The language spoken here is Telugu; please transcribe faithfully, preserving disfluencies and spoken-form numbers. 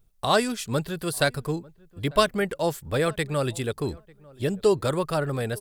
ఆయుష్ మంత్రిత్వ శాఖకు, డిపార్ట్మెంట్ ఆఫ్ బయోటెక్నాలజీలకు ఎంతో గర్వకారణమైన